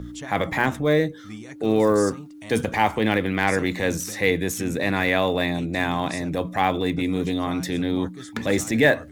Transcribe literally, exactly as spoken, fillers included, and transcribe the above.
have a pathway, or does the pathway not even matter because, hey, this is N I L land now, and they'll probably be moving on to a new place to get